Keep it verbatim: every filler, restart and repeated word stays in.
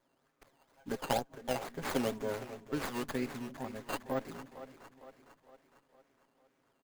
The top of the cylinder is rotating on its body.